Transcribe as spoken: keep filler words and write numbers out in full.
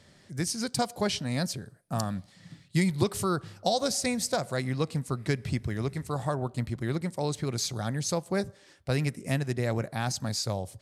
This is a tough question to answer. Um, you look for all the same stuff, right? You're looking for good people. You're looking for hardworking people. You're looking for all those people to surround yourself with. But I think at the end of the day, I would ask myself,